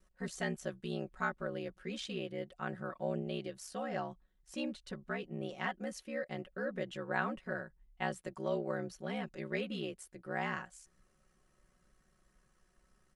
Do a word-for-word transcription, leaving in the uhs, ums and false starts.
Her sense of being properly appreciated on her own native soil seemed to brighten the atmosphere and herbage around her as the glowworm's lamp irradiates the grass.